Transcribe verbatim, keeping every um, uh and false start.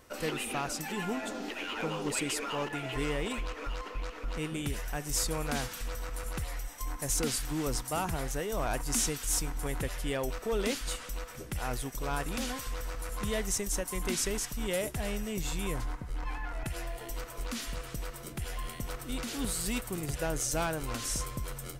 interface de root, como vocês podem ver aí. Ele adiciona essas duas barras aí, ó, a de cento e cinquenta que é o colete azul clarinho, né, e a de cento e setenta e seis que é a energia. E os ícones das armas